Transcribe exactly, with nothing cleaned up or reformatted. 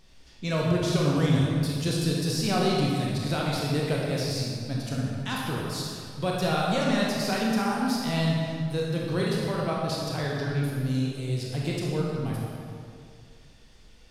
You know, Bridgestone Arena, to, just to, to see how they do things, because obviously they've got the S E C men's tournament after us. But uh, yeah, man, it's exciting times, and the, the greatest part about this entire journey for me is I get to work with my